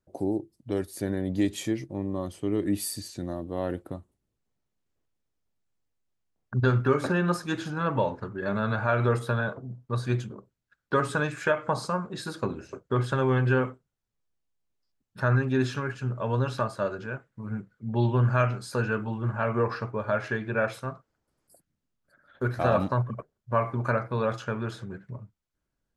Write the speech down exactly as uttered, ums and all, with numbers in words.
Oku, dört seneni geçir. Ondan sonra işsizsin abi. Harika. Dört seneyi nasıl geçirdiğine bağlı tabii. Yani hani her dört sene nasıl geçir... Dört sene hiçbir şey yapmazsan işsiz kalıyorsun. Dört sene boyunca kendini geliştirmek için abanırsan sadece, bulduğun her staja, bulduğun her workshop'a, her şeye girersen öte Ya, taraftan farklı bir karakter olarak çıkabilirsin büyük ihtimalle.